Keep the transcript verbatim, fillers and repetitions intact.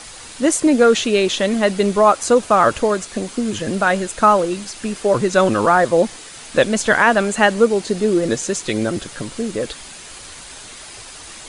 This negotiation had been brought so far towards conclusion by his colleagues before his own arrival that Mister Adams had little to do in assisting them to complete it.